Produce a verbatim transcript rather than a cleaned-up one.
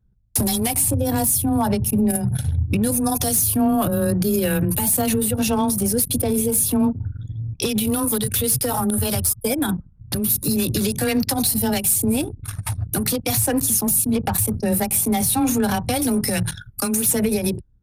On a une accélération avec une, une augmentation euh, des euh, passages aux urgences, des hospitalisations et du nombre de clusters en Nouvelle-Aquitaine. Donc, il est, il est quand même temps de se faire vacciner. Donc, les personnes qui sont ciblées par cette vaccination, je vous le rappelle, donc, euh, comme vous le savez, il y a les